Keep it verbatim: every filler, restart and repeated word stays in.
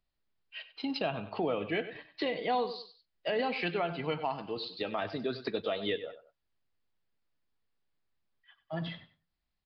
听起来很酷诶，我觉得这要呃要学对软体会花很多时间吗？还是你就是这个专业的？完全